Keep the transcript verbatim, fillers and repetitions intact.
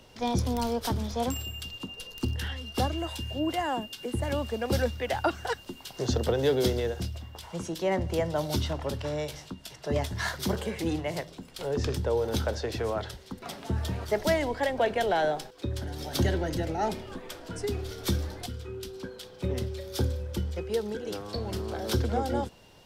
¿Tienes el novio carnicero? Ay, Carlos Cura. Es algo que no me lo esperaba. Me sorprendió que vinieras. Ni siquiera entiendo mucho por qué estoy acá, por qué vine. A veces está bueno dejarse llevar. Se puede dibujar en cualquier lado. ¿En cualquier, cualquier lado? Sí. sí. Te pido mil disculpas. No, no, no te preocupes. No, no.